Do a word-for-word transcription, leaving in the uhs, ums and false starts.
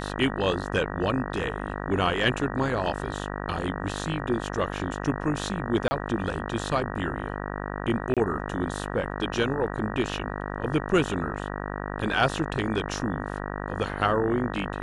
it was that one day, when I entered my office, I received instructions to proceed without delay to Siberia in order to inspect the general condition of the prisoners and ascertain the truth of the harrowing details